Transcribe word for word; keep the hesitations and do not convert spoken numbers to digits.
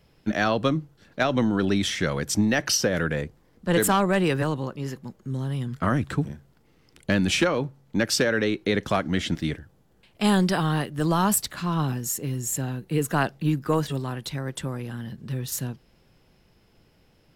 an album, album release show. It's next Saturday. But it's They're, already available at Music Millennium. All right, cool. Yeah. And the show, next Saturday, eight o'clock, Mission Theater. And uh, The Lost Cause is, uh, is got, you go through a lot of territory on it. There's uh,